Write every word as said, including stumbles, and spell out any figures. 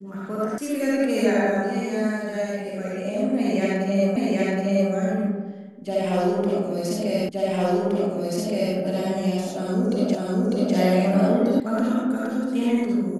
Mascota sí, fíjate que la mía ya, ya es pequeña, ya tiene, ya tiene, bueno, ya es adulto, como dicen que ya es adulto, como dicen que después de los años ya son adultos, ya son adultos, ya es un adulto. ¿Cuántos, cuántos tiene tu,